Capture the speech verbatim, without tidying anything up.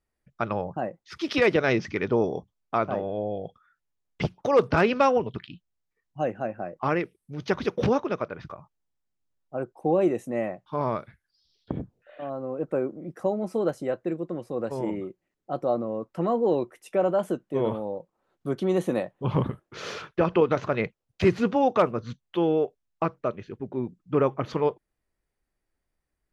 あの、はい、好き嫌いじゃないですけれど、あのーはい、ピッコロ大魔王の時、はいはいはい、あれ、むちゃくちゃ怖くなかったですか？あれ、怖いですね。はい。あの、やっぱり顔もそうだし、やってることもそうだし、うん、あと、あの、卵を口から出すっていうのも不気味ですね。うん、で、あと、なんですかね、絶望感がずっとあったんですよ。僕、ドラその、